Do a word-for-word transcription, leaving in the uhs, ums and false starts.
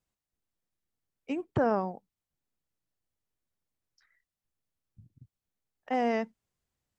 Então, é,